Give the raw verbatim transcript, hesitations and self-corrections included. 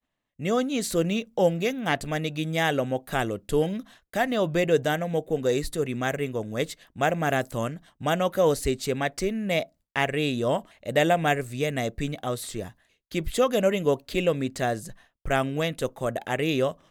Ne onyiso ni onge ng'at ma nigi nyalo mokalo tong' kane obedo dhano mokwongo e histori mar ringo ng'wech mar marathon manokawo seche matin ne ariyo e dala mar Vienna e piny Austria. Kipchoge noringo kilomitas prang'wen to kod ariyo